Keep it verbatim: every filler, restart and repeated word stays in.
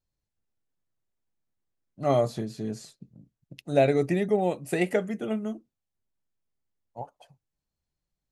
No, sí, sí, es largo. Tiene como seis capítulos, ¿no? Ocho.